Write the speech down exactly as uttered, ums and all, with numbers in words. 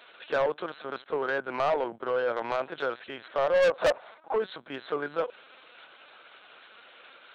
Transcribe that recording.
autor svrstao u red malog broja romantičarskih stvaralaca koji su pisali za